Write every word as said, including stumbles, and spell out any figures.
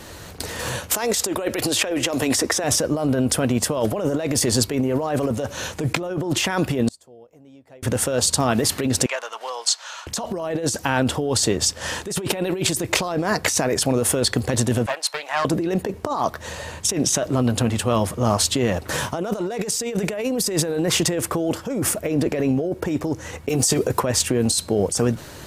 Thanks to Great Britain's show-jumping success at London twenty twelve, one of the legacies has been the arrival of the, the Global Champions Tour in the U K for the first time. This brings together the world's top riders and horses. This weekend it reaches the climax, and it's one of the first competitive events being held at the Olympic Park since uh, London twenty twelve last year. Another legacy of the Games is an initiative called Hoof, aimed at getting more people into equestrian sport. So with